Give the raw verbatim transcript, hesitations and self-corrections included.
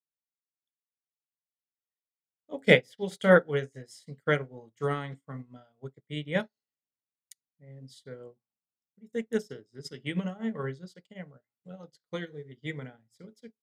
Okay, so we'll start with this incredible drawing from uh, Wikipedia. And so, what do you think this is? Is this a human eye or is this a camera? Well, it's clearly the human eye. So it's a